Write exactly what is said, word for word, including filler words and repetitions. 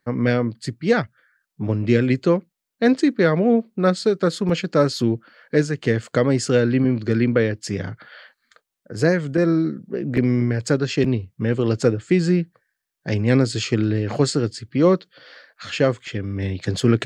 מהציפייה. מונדיאליטו, אין ציפייה, אמרו, נעשה, תעשו מה שתעשו, איזה כיף, כמה ישראלים עם דגלים ביציאה. זה ההבדל מהצד השני, מעבר לצד הפיזי, העניין הזה של חוסר הציפיות, עכשיו כשהם ייכנסו